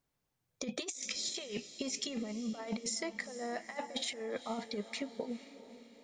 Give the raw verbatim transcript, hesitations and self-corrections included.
The disc shape is given by the circular aperture of the pupil.